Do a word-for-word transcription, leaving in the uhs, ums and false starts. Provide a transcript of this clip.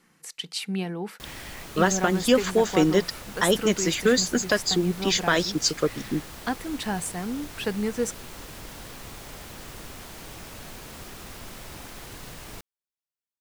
Was man hier vorfindet, eignet sich höchstens dazu, die Speichen zu verbiegen.